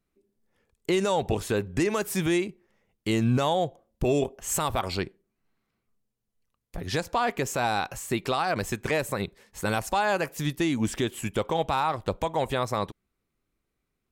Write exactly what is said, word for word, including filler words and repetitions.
Et non pour se démotiver et non pour s'enfarger. Fait que j'espère que ça c'est clair, mais c'est très simple. C'est dans la sphère d'activité où ce que tu te compares, tu n'as pas confiance en toi.